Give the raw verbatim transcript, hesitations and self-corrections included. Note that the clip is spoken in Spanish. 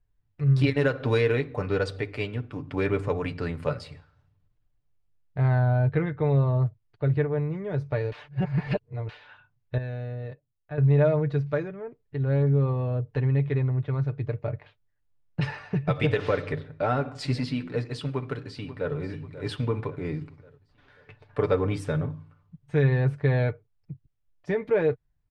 ¿Quién Mm, era tu héroe cuando eras pequeño, tu, tu héroe favorito de infancia? ah, creo que como cualquier buen niño, Spider. No, eh, admiraba mucho a Spider-Man y luego terminé queriendo mucho más a Peter Parker. A Peter Parker. Ah, sí, sí, sí, es, es un buen, per- sí, claro, es, es un buen eh, protagonista, ¿no? Sí, es que siempre.